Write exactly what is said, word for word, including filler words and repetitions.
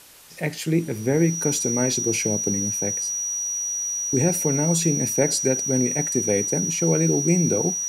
is actually a very customizable sharpening effect. We have for now seen effects that, when we activate them, show a little window